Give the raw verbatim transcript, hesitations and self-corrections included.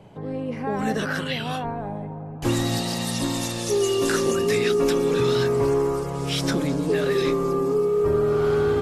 俺だからよ。これでやっと俺は一人になれる。